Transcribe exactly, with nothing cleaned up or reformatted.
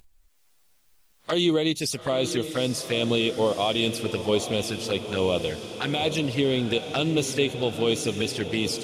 Are you ready to surprise your friends, family, or audience with a voice message like no other? Imagine hearing the unmistakable voice of Mister Beast